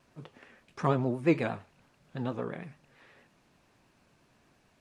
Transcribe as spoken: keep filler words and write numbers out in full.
Primal Vigor, another rare.